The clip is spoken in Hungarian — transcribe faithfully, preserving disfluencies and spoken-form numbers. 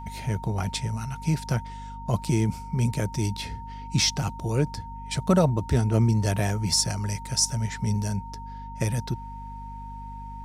Kovács Évának hívták, aki minket így istápolt, és akkor abban a pillanatban mindenre visszaemlékeztem, és mindent helyre tudtam